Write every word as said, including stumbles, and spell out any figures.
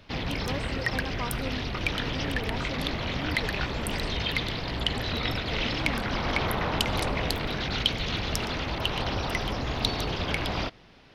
ती बस येताना पाहून मी निराशेने उठून गेले.